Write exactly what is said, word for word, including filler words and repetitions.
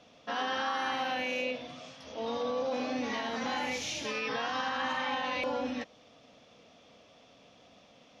ओम नमः शिवाय।